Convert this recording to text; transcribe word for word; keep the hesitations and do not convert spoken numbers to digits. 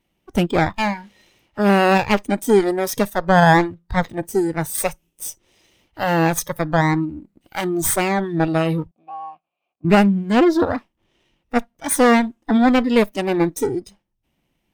tänker jag. Mm. Uh, alternativen att skaffa barn på alternativa sätt. Uh, att skaffa barn ensam eller ihop med vänner och så. Att, alltså, om hon hade levt i en annan tid